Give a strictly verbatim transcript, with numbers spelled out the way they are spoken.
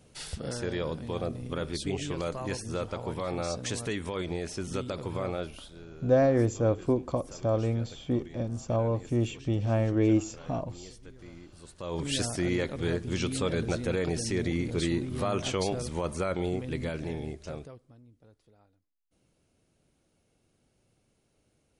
Syria od ponad prawie pięciu lat jest zaatakowana, przez tej wojnie jest zaatakowana. There is a food court selling sweet and sour fish behind Ray's house. Zostały wszyscy jakby wyrzucone na terenie Syrii, którzy walczą z władzami legalnymi tam.